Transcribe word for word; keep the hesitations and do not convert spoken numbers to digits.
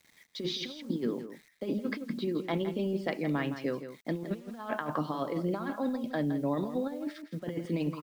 to show you that you can do anything you set your mind to. And living without alcohol is not only a normal life, but it's an incredible